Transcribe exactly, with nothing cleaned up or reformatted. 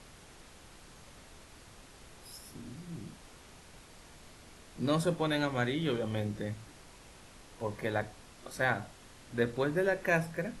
Sí. No se pone en amarillo, obviamente, porque la, o sea, después de la cáscara